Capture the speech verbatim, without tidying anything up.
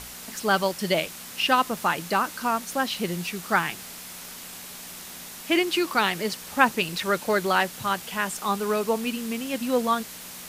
Next level today. Shopify.com slash Hidden True Crime. Hidden True Crime is prepping to record live podcasts on the road while meeting many of you along